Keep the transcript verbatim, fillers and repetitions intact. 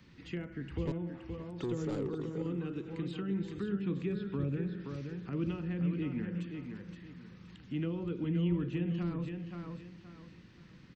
Chapter twelve, starting with verse one. Now that concerning spiritual gifts, brethren, I would not have you ignorant. You know that when you were Gentiles,